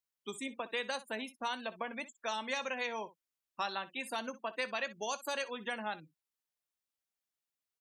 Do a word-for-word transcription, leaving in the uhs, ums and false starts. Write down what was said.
ਤੁਸੀਂ ਪਤੇ ਦਾ ਸਹੀ ਸਥਾਨ ਲੱਭਣ ਵਿੱਚ ਕਾਮਯਾਬ ਰਹੇ ਹੋ। ਹਾਲਾਂਕਿ ਸਾਨੂੰ ਪਤੇ ਬਾਰੇ ਬਹੁਤ ਸਾਰੇ ਉਲਝਣ ਹਨ।